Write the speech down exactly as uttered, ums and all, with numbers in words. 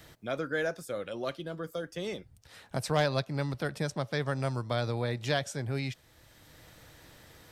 Another great episode. A lucky number thirteen. That's right. Lucky number thirteen. That's my favorite number, by the way. Jackson, who you...